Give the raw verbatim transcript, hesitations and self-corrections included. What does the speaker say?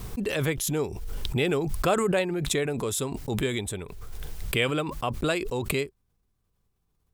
ఎఫెక్ట్స్ను నేను curve dynamic చేయడం కోసం ఉపయోగించను, కేవలం అప్లై ఓకే.